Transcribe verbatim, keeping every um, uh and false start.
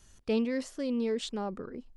Dangerously near snobbery.